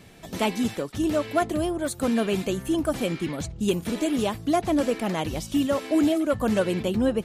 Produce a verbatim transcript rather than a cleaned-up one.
Gallito, kilo, cuatro euros con noventa y cinco céntimos. Y en frutería, plátano de Canarias, kilo, un euro con noventa y nueve